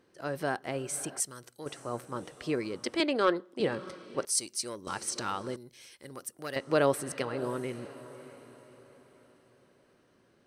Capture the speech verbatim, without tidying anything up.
over a six-month or twelve-month period, depending on, you know, what suits your lifestyle and, and what's, what what else is going on in